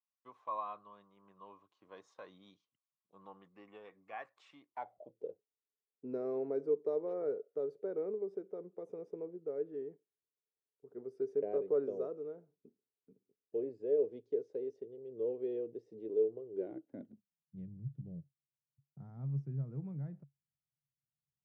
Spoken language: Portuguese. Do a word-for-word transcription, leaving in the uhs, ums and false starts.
Ouviu falar no anime novo que vai sair? O nome dele é Gachi Akupa. Não, mas eu tava, tava esperando você tá me passando essa novidade aí. Porque você sempre Cara, tá atualizado, então, né? Pois é, eu vi que ia sair esse anime novo e eu decidi ler o mangá, cara. E é muito bom. Ah, você já leu o mangá, então?